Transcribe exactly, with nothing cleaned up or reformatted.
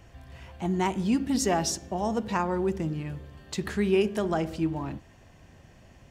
and that you possess all the power within you to create the life you want.